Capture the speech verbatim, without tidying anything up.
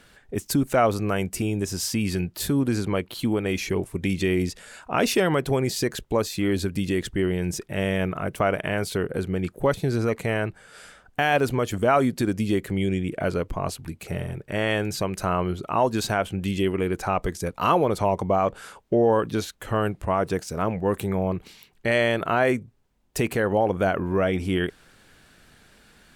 It's two thousand nineteen. This is season two. This is my Q and A show for D Js. I share my twenty-six plus years of D J experience, and I try to answer as many questions as I can, add as much value to the D J community as I possibly can. And sometimes I'll just have some D J related topics that I want to talk about, or just current projects that I'm working on. And I take care of all of that right here.